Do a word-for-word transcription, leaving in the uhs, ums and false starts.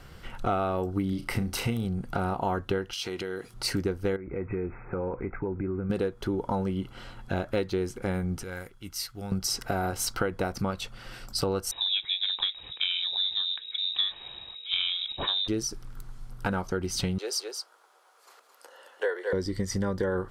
uh, we contain uh, our dirt shader to the very edges, so it will be limited to only uh, edges, and uh, it won't uh, spread that much. So let's and after these changes, there we go. As you can see now, there are